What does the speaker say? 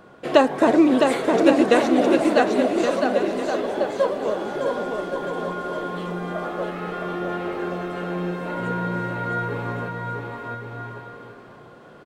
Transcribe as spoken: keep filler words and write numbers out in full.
Так кормить, так кормить, что ты даже не, что ты даже не,